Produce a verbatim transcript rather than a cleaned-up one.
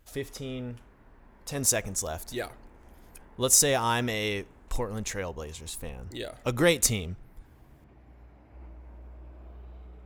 fifteen, ten seconds left. Yeah. Let's say I'm a Portland Trailblazers fan. Yeah. A great team.